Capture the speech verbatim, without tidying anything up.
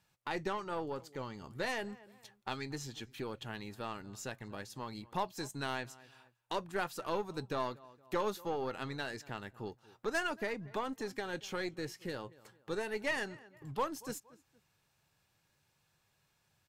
I don't know what's going on. Then, I mean, this is just pure Chinese Valorant in a second by Smoggy. Pops his knives, updrafts over the dog, goes forward. I mean, that is kind of cool. But then, okay, Bunt is going to trade this kill. But then again, Bunt's just...